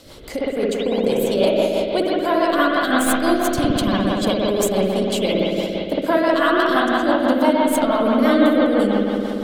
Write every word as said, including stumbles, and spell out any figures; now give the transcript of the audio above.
Coodbridge Hall this year, with the Pro-Am and Schools Team Championship also featuring. The Pro-Am and corporate events are renowned for winning